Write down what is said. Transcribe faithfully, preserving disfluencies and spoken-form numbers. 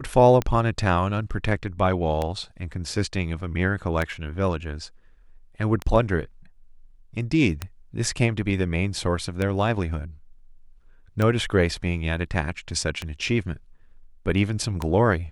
would fall upon a town unprotected by walls and consisting of a mere collection of villages, and would plunder it. Indeed, this came to be the main source of their livelihood. No disgrace being yet attached to such an achievement, but even some glory,